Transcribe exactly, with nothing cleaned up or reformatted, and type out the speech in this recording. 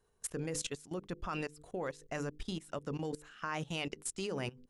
The mistress looked upon this course as a piece of the most high-handed stealing,